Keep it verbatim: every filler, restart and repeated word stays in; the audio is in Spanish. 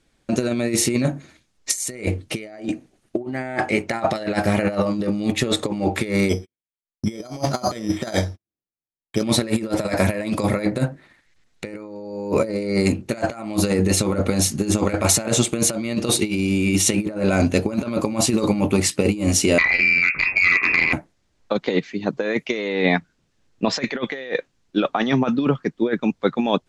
de medicina, sé que hay una etapa de la carrera donde muchos como que llegamos a pensar que hemos elegido hasta la carrera incorrecta, pero eh, tratamos de, de, sobrepens- de sobrepasar esos pensamientos y seguir adelante. Cuéntame cómo ha sido como tu experiencia. Ok, fíjate de que, no sé, creo que los años más duros que tuve como- fue como